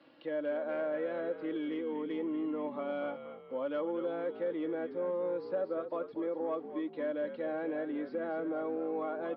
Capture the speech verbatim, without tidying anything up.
لآيات لأولي النهى ولولا كلمة سبقت من ربك لكان لزاما وأجلا.